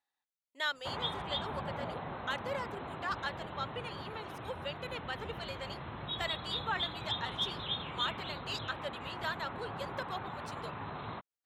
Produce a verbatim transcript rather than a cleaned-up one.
నా మేనేజర్లలో ఒకతను అర్ధరాత్రి పూట అతను పంపిన ఈమెయిల్స్కు వెంటనే బదులివ్వలేదని తన టీం వాళ్ళ మీద అరిచి మాటలంటే అతడి మీద నాకు ఎంత కోపమొచ్చిందో.